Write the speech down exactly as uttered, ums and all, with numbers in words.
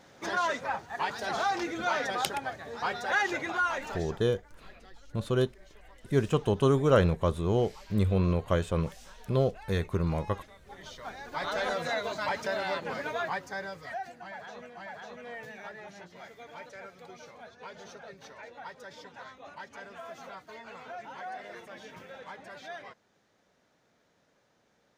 こうで、それよりちょっと劣るぐらいの数を日本の会社のの、えー、車が